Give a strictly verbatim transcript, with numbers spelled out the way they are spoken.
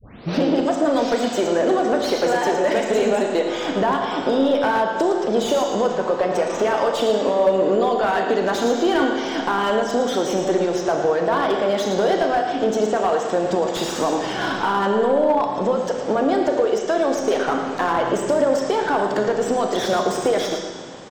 В основном позитивные, ну, может, вообще позитивные, да, в принципе. Да? И а, тут еще вот такой контекст. Я очень а, много перед нашим эфиром а, наслушалась интервью с тобой, да, и, конечно, до этого интересовалась твоим творчеством. А, но вот момент такой, история успеха. А, история успеха, вот когда ты смотришь на успешных